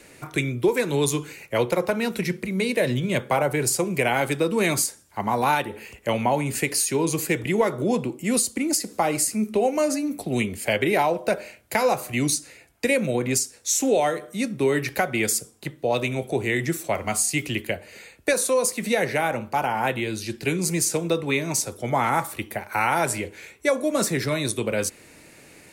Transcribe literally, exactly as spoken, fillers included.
endovenoso é o tratamento de primeira linha para a versão grave da doença. A malária é um mal infeccioso febril agudo e os principais sintomas incluem febre alta, calafrios, tremores, suor e dor de cabeça, que podem ocorrer de forma cíclica. Pessoas que viajaram para áreas de transmissão da doença, como a África, a Ásia e algumas regiões do Brasil,